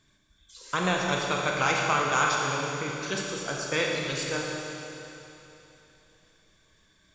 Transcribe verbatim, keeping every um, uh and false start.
Anders als bei vergleichbaren Darstellungen gilt Christus als Weltenrichter.